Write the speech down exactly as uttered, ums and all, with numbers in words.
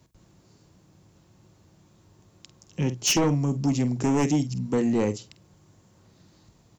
о чем мы будем говорить блядь